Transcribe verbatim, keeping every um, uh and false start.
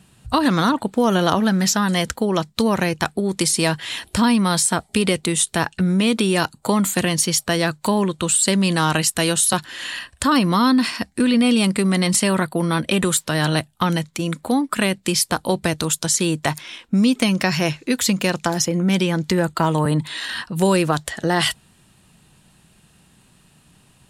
Ohjelman alkupuolella olemme saaneet kuulla tuoreita uutisia Thaimaassa pidetystä mediakonferenssista ja koulutusseminaarista, jossa Thaimaan yli neljänkymmenen seurakunnan edustajalle annettiin konkreettista opetusta siitä, mitenkä he yksinkertaisin median työkaluin voivat lähteä